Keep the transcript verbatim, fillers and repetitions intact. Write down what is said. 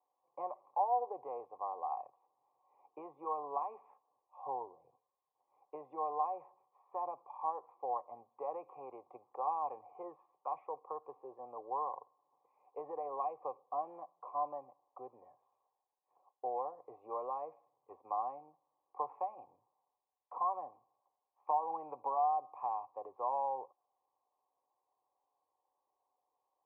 and all the days of our lives. Is your life holy? Is your life set apart for and dedicated to God and His special purposes in the world? Is it a life of uncommon goodness? Or is your life, is mine, profane, common, following the broad path that is all